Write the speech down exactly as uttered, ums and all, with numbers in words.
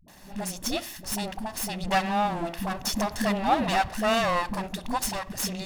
positif. C'est une course évidemment où il faut un petit entraînement, mais après, euh, comme toute course, il y a la possibilité